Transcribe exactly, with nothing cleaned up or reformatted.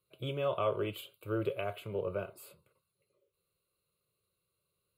email outreach through to actionable events.